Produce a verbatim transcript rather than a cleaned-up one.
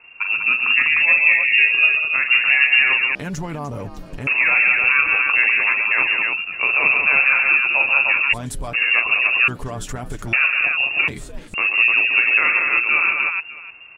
Android Auto. And blind spot. Cross traffic.